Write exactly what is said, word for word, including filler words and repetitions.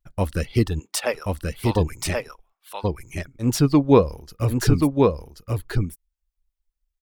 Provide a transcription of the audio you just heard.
of the hidden tale of the hidden tale following him into the world of into the world of com-